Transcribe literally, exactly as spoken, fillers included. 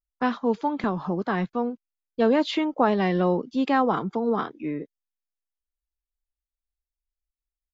八號風球好大風，又一村桂麗路依家橫風橫雨